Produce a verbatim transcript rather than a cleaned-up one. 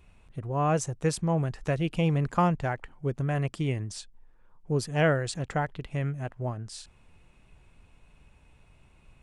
It was at this moment that he came in contact with the Manichaeans, whose errors attracted him at once.